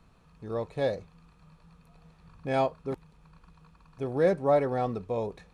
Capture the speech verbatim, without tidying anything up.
you're okay. Now, the, the red right around the boat